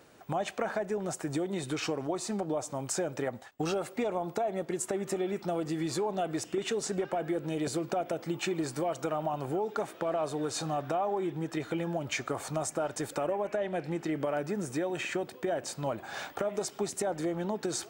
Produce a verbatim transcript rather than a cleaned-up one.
Матч проходил на стадионе «Сдюшор восемь» в областном центре. Уже в первом тайме представитель элитного дивизиона обеспечил себе победный результат. Отличились дважды Роман Волков, Паразу Лосинадао и Дмитрий Халимончиков. На старте второго тайма Дмитрий Бородин сделал счет пять ноль. Правда, спустя две минуты с